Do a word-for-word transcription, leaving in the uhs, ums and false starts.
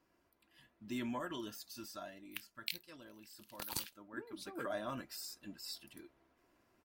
The Immortalist Society is particularly supportive of the work of the Cryonics Institute.